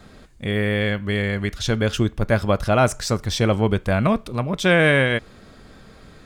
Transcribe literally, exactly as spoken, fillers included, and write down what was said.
בהתחשב באיך שהוא התפתח בהתחלה, אז קצת קשה לבוא בטענות, למרות ש...